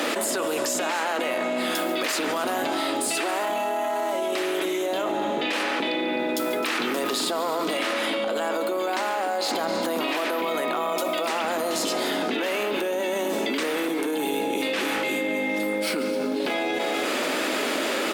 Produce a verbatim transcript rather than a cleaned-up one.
It's so exciting, makes me wanna sway to you. Maybe someday I'll have a garage, stop thinking wonder well ain't all the bars. Maybe, maybe